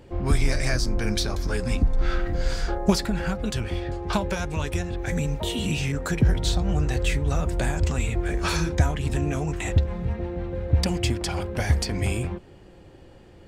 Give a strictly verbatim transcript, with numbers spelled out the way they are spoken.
Well, he hasn't been himself lately. What's gonna happen to me? How bad will I get? I mean, gee, you could hurt someone that you love badly without even knowing it. Don't you talk back to me.